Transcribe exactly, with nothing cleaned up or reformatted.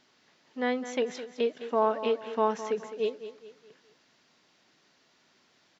nine six eight four eight four six eight